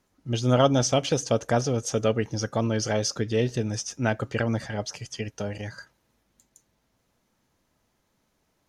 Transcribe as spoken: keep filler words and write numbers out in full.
Международное сообщество отказывается одобрить незаконную израильскую деятельность на оккупированных арабских территориях.